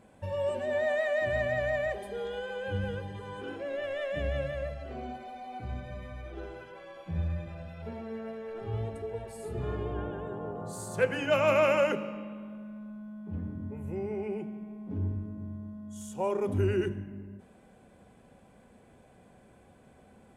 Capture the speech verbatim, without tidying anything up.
C'est bien. Vous sortez.